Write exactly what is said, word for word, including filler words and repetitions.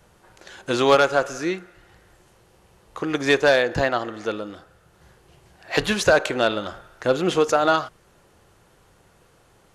زورتات زي كل جزيتا انتهينا نبل زلنا حجب استأكبنا لنا كابز مس وصعنا